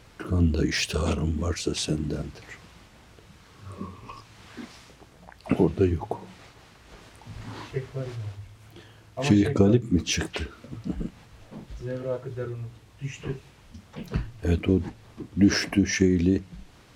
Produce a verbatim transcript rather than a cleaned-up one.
Şu anda iştiharım varsa sendendir. Orada yok. Şeyh Galip mi çıktı? Zevrak-ı Derun'u düştü. Evet, o düştü şeyli.